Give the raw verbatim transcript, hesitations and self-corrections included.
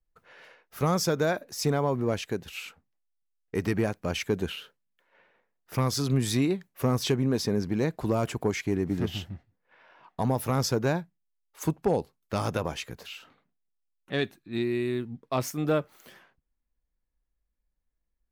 Fransa'da sinema bir başkadır. Edebiyat başkadır. Fransız müziği, Fransızca bilmeseniz bile kulağa çok hoş gelebilir. Ama Fransa'da futbol daha da başkadır. Evet, e, aslında